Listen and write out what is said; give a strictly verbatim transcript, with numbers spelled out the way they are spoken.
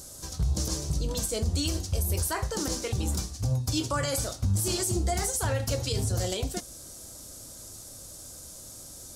Y mi sentir es exactamente el mismo. Y por eso, si les interesa saber qué pienso de la infertilidad,